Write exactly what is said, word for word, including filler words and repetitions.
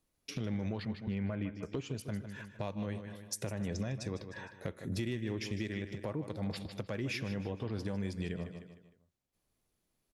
ли мы можем к ней молиться? Точно с нами по одной стороне? Знаете, вот как деревья очень верили топору, потому что топорище у него было тоже сделано из дерева.